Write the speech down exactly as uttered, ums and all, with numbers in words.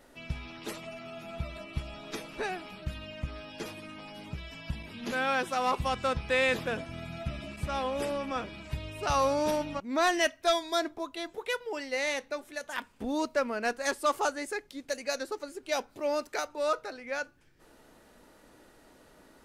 Não, é só uma fototeta. Só uma. Só uma. Mano, é tão... Mano, por que, por que mulher é tão filha da puta, mano? É, é só fazer isso aqui, tá ligado? É só fazer isso aqui, ó. Pronto, acabou, tá ligado?